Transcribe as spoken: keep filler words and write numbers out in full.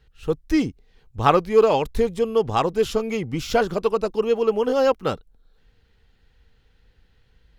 সত্যি? ভারতীয়রা অর্থের জন্য ভারতের সঙ্গেই বিশ্বাসঘাতকতা করবে বলে মনে হয় আপনার?